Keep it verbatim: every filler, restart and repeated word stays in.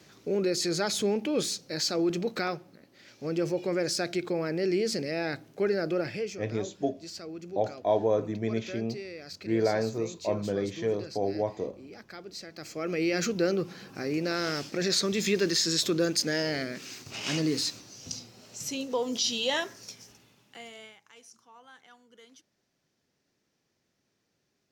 Um desses assuntos é saúde bucal, né, onde eu vou conversar aqui com a Annelise, né, a coordenadora regional de saúde bucal. Of our diminishing reliance on Malaysia dúvidas, for né, water. E acaba, de certa forma, aí, ajudando aí na projeção de vida desses estudantes, né, Annelise? Sim, bom dia. É, a escola é um grande...